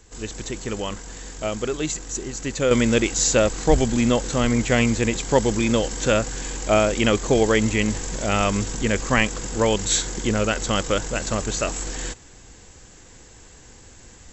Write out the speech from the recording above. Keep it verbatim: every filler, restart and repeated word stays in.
this particular one, um, but at least it's, it's determined that it's uh, probably not timing chains, and it's probably not uh, uh, you know, core engine, um, you know, crank rods, you know, that type of that type of stuff.